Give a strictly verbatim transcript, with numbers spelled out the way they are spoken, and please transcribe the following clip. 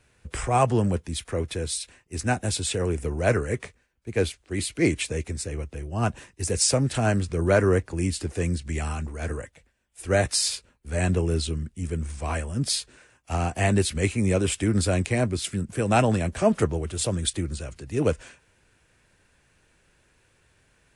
The problem with these protests is not necessarily the rhetoric, because free speech, they can say what they want, is that sometimes the rhetoric leads to things beyond rhetoric. Threats, vandalism, even violence. Uh, and it's making the other students on campus feel, feel not only uncomfortable, which is something students have to deal with,